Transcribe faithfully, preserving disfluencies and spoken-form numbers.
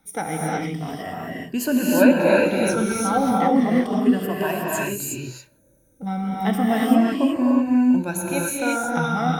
ist da eigentlich gerade? Wie so eine Wolke, wie so ein Traum, der kommt und wieder vorbeizieht. Ähm, einfach mal hingucken, um was geht's da? Aha,